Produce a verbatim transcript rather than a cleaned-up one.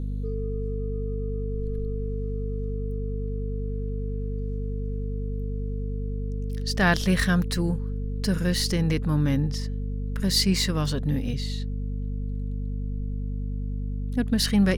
Sta het lichaam toe te rusten in dit moment, precies zoals het nu is. Het misschien bij